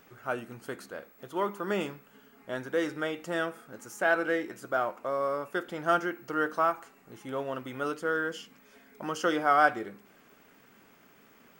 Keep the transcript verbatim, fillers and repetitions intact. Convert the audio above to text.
how you can fix that. It's worked for me. And today's May tenth. It's a Saturday. It's about uh, fifteen hundred, three o'clock. If you don't want to be military-ish, I'm going to show you how I did it.